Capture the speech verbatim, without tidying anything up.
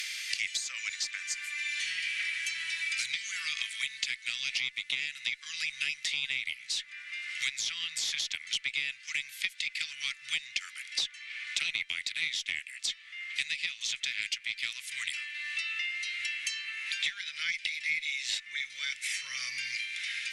became so inexpensive. The new era of wind technology began in the early nineteen eighties, when Zahn Systems began putting fifty kilowatt wind turbines, tiny by today's standards, in the hills of Tehachapi, California. During the nineteen eighties, we went from